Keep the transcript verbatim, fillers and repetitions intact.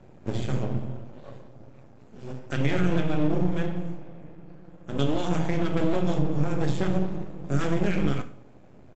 الشهر. أن يعلم المؤمن أن الله حين بلغه هذا الشهر فهذه نعمة